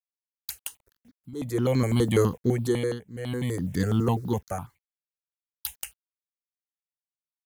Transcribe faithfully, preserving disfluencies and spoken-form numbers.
Méje lọ́nà mẹ́jọ ó jẹ́ mẹ́rìndínlọ́gọ́ta.